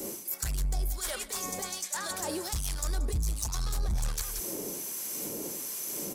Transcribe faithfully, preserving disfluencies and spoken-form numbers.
Pretty face with a big bang. Look how you hating on a bitch and you my mama.